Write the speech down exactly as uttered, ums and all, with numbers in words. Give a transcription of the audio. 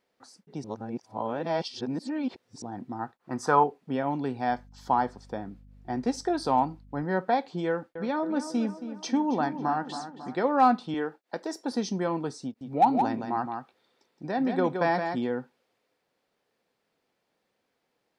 These life dash in this landmark, and so we only have five of them. And this goes on. When we are back here, we only see two landmarks. We go around here. At this position, we only see one landmark. And then we go back here.